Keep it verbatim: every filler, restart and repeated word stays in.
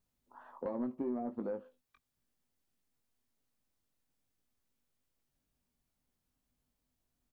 وعملت ايه معاه في الاخر؟